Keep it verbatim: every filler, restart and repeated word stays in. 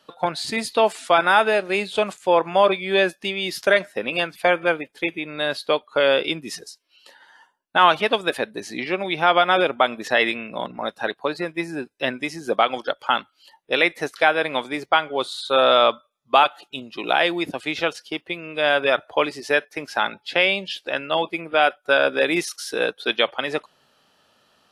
consists of another reason for more U S D strengthening and further retreat in uh, stock uh, indices. Now, ahead of the Fed decision, we have another bank deciding on monetary policy, and this is and this is the Bank of Japan. The latest gathering of this bank was uh, back in July, with officials keeping uh, their policy settings unchanged and noting that uh, the risks uh, to the Japanese economy